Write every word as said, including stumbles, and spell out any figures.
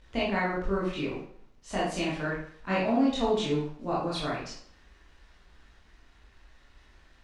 "Think I reproved you," said Sandford. "I only told you what was right."